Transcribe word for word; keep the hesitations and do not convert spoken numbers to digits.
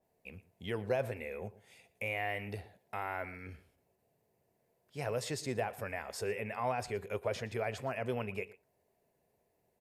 your revenue, and um, yeah, let's just do that for now. So, and I'll ask you a question or two. I just want everyone to get